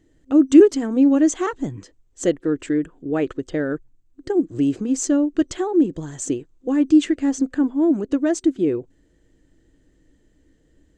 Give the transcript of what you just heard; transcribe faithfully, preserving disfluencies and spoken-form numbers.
"Oh, do tell me what has happened," said Gertrude, white with terror. "Don't leave me so, but tell me, Blassie, why Dietrich hasn't come home with the rest of you."